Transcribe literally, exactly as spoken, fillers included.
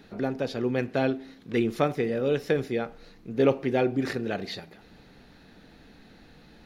La planta de salud mental de infancia y adolescencia del Hospital Virgen de la Risaca.